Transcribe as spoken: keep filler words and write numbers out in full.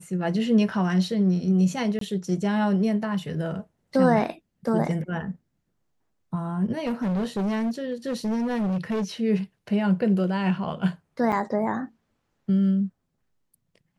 系吧，就是你考完试，你你现在就是即将要念大学的这样的对时间对，段啊，那有很多时间，这这时间段你可以去培养更多的爱好了。对呀对呀。嗯。